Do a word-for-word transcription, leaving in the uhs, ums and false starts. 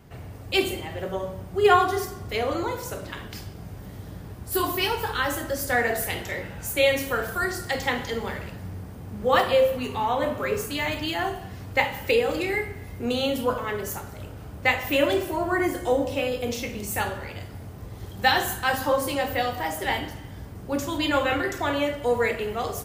It's inevitable. We all just fail in life sometimes. So Fail to Us at the Startup Center stands for First Attempt in Learning. What if we all embrace the idea that failure means we're onto something, that failing forward is okay and should be celebrated? Thus, us hosting a Fail Fest event, which will be November twentieth over at Ingalls,